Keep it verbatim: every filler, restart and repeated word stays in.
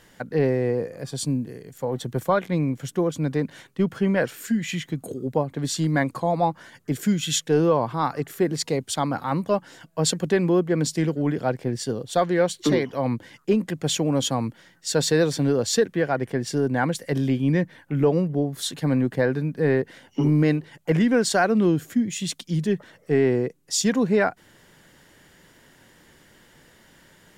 øh, altså sådan øh, forhold til befolkningen, forståelsen af den, det er jo primært fysiske grupper. Det vil sige, at man kommer et fysisk sted og har et fællesskab sammen med andre, og så på den måde bliver man stille og roligt radikaliseret. Så har vi også talt om enkeltpersoner, som så sætter sig ned og selv bliver radikaliseret nærmest alene. Lone wolves, kan man jo kalde den. Øh, men alligevel så er der noget fysisk i det. Øh, siger du her,